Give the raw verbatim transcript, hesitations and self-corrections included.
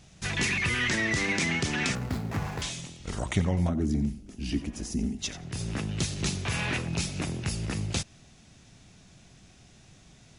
Rock'n'Roll magazin Žikice Simića.